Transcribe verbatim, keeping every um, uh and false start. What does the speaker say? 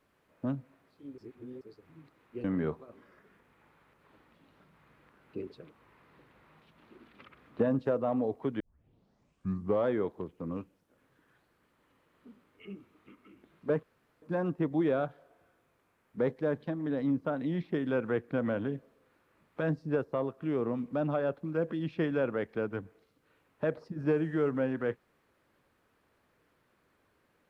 Hı? Yok. Genç adam. Genç adam oku diyor. Daha iyi okursunuz. Beklenti bu ya. Beklerken bile insan iyi şeyler beklemeli. Ben size salıklıyorum. Ben hayatımda hep iyi şeyler bekledim. Hep sizleri görmeyi bekledim.